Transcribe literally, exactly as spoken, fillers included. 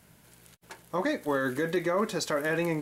Okay, we're good to go to start adding